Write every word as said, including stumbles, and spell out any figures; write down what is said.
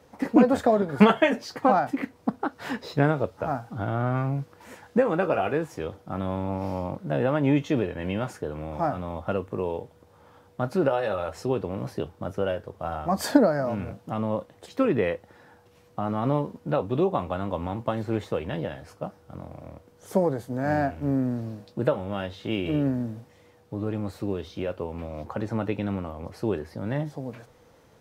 毎年変わるんです。毎年変わってくる。知らなかった。はい、あでもだからあれですよ。あのー、だからたまに ユーチューブ でね見ますけども、はい、あのハロプロ松浦綾はすごいと思いますよ。松浦綾とか。松浦綾は、うん、あの一人であのあのだから武道館かなんか満帆にする人はいないんじゃないですか。あのー、そうですね。うん、歌もうまいし、うん、踊りもすごいし、あともうカリスマ的なものがすごいですよね。そうです。